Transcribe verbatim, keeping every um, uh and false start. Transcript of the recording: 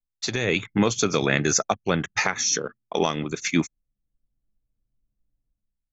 Today, most of the land is upland pasture, along with a few